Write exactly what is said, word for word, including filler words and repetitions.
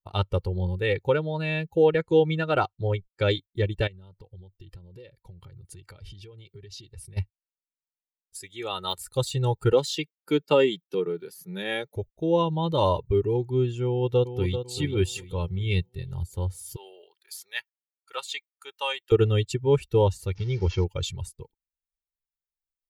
あったと思うので、これもね、攻略を見ながらもう一回やりたいなと思っていたので、今回の追加非常に嬉しいですね。次は懐かしのクラシックタイトルですね。ここはまだブログ上だと一部しか見えてなさそうですね。クラシックタイトルの一部を一足先にご紹介しますと。